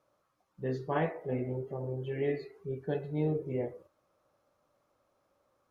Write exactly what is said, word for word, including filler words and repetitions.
Despite bleeding from injuries, he continued the act.